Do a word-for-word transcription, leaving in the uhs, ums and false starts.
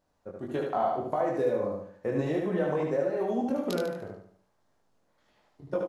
Porque a- o pai dela é negro e a mãe dela é ultra branca. Então,